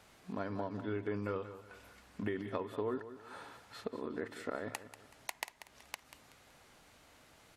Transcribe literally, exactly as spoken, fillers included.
my mom did it in the daily household. So let's try.